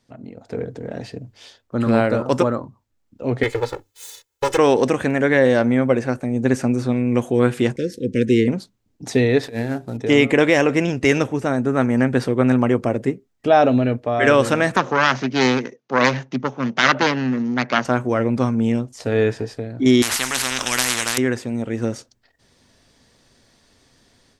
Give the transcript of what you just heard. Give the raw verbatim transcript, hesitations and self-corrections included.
amigos, te voy, te voy a decir. Bueno, me Claro, gusta, otro, bueno, ok, ¿qué pasó? otro, otro género que a mí me parece bastante interesante son los juegos de fiestas o party games, Sí, sí, que entiendo. creo que es algo que Nintendo justamente también empezó con el Mario Party. Claro, Mario Pero son Party. estos juegos así que puedes tipo juntarte en una casa a jugar con tus amigos Sí, sí, sí. y siempre son horas y horas de diversión y risas.